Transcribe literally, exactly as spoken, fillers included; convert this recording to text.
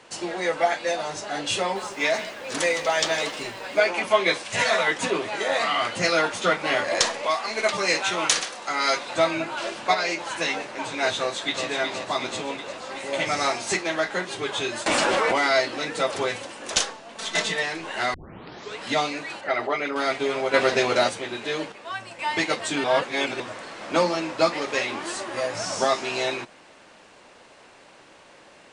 To wear back then on, on shows, yeah, made by Nike. Nike Fungus, Taylor too. Yeah, uh, Taylor extraordinaire. Yeah. Well, I'm gonna play a tune uh, done by Sting International, Screechy Dam upon the tune. Yes. Came out on Signet Records, which is where I linked up with Screechy Dan. Um, young, kind of running around doing whatever they would ask me to do. Big up to uh, Nolan Douglas Baines. Yes, brought me in.